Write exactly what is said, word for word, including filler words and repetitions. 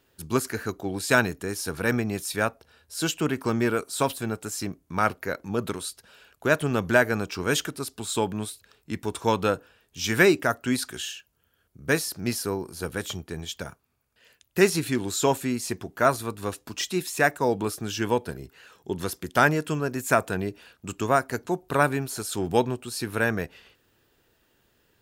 сблъскаха колосяните, съвременният свят също рекламира собствената си марка мъдрост, която набляга на човешката способност и подхода «живей както искаш», без мисъл за вечните неща. Тези философии се показват в почти всяка област на живота ни, от възпитанието на децата ни до това какво правим със свободното си време